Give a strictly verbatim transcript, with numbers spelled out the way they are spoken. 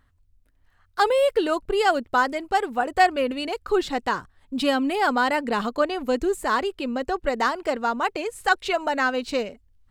અમે એક લોકપ્રિય ઉત્પાદન પર વળતર મેળવીને ખુશ હતા, જે અમને અમારા ગ્રાહકોને વધુ સારી કિંમતો પ્રદાન કરવા માટે સક્ષમ બનાવે છે.